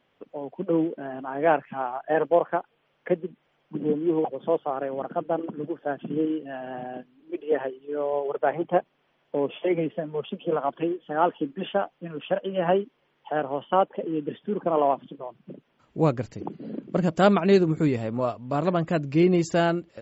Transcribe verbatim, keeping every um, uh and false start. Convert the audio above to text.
oo ku dhow agaarka airportka. Kadib gudoomiyuhu wuxuu soo saaray warqadan lagu faafiyey midiyaha iyo warbaahinta oo sheegaysa mooshinkii la qabtay sagaalkii bisha inuu sharci yahay, xeer hoosaadka iyo dastuurkana la waafaqi doono. Waa gartay. Marka taa macnaheedu muxuu yahay? Ma baarlamaankaad geynaysaan